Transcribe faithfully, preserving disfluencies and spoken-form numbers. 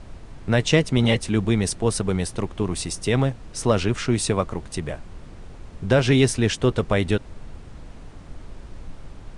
Начать менять любыми способами структуру системы, сложившуюся вокруг тебя. Даже если что-то пойдет